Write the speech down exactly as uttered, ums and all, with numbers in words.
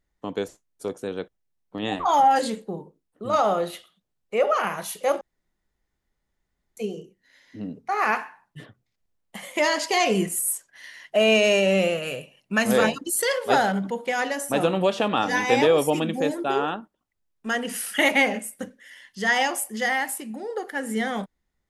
Uma pessoa que você já conhece? Lógico, lógico. Eu acho. Eu sim. Hum. Tá. Eu acho que é isso. É, mas vai É. Mas, observando, porque olha mas eu só, não vou chamar, já é entendeu? o Eu vou segundo manifestar. manifesto, já é, o- já é a segunda ocasião